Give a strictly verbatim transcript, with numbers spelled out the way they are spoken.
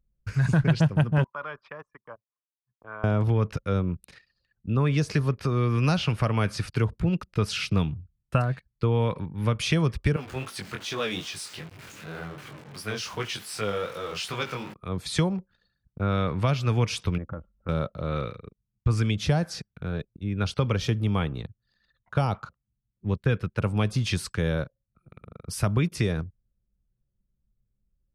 На полтора часика. Вот. Но если вот в нашем формате в трехпунктошном, так. то вообще вот в первом пункте по-человечески. Знаешь, хочется, что в этом всем важно вот что, мне кажется, позамечать и на что обращать внимание. Как вот это травматическое событие